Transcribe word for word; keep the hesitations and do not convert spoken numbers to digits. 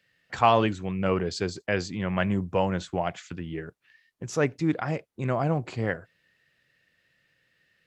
colleagues will notice as, as, you know, my new bonus watch for the year. It's like, dude, I, you know, I don't care.